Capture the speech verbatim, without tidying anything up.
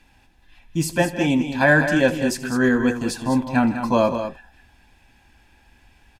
He spent the entirety of his career with his hometown club,